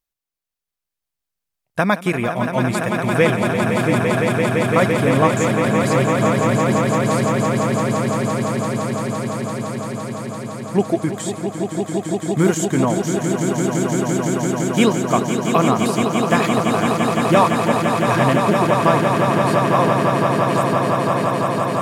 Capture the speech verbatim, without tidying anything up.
Tämä kirja on omistettu velvoitteelle kaikkien lapsien. Luku yksi. Myrsky nousi. Hilkka, Anansi, Tähti, Jaakko ja hänen ukko taivaansa.